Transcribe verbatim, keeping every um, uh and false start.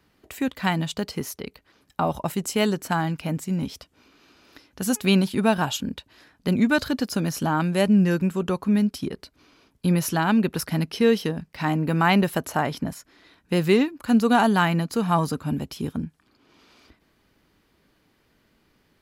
führt keine Statistik. Auch offizielle Zahlen kennt sie nicht. Das ist wenig überraschend, denn Übertritte zum Islam werden nirgendwo dokumentiert. Im Islam gibt es keine Kirche, kein Gemeindeverzeichnis. Wer will, kann sogar alleine zu Hause konvertieren.